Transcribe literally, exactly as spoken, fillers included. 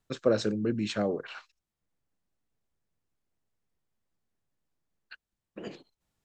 pues para hacer un baby shower.